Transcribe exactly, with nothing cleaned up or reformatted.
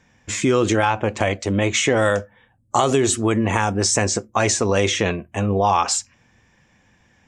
fueled your appetite to make sure others wouldn't have the sense of isolation and loss.